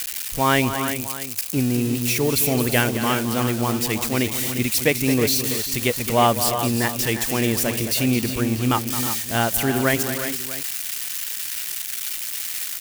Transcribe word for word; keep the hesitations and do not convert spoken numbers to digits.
Playing in the shortest form of the game at the moment, there's only one T twenty. You'd expect Inglis to get the gloves in that T twenty as they continue to bring him up uh, through the ranks.